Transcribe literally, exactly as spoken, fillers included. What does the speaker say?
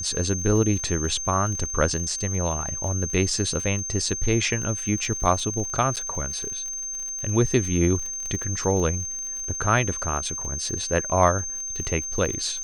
as ability to respond to present stimuli on the basis of anticipation of future possible consequences, and with a view to controlling the kind of consequences that are to take place.